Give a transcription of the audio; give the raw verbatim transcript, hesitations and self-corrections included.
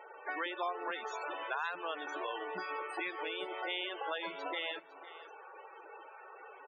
Great long race. Now I'm running slow. See it lean, can, play, stand.